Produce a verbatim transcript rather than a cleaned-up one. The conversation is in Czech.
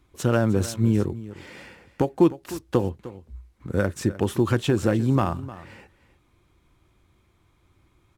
celém vesmíru. Pokud to, jak si posluchače zajímá,